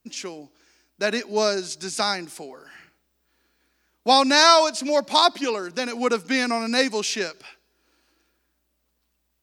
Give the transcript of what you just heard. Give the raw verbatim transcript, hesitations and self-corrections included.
potential that it was designed for. While now it's more popular than it would have been on a naval ship,